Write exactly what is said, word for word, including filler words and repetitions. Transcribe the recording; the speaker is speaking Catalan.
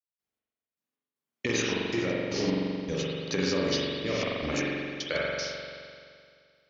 És considerat un dels trets de la història per majors experts.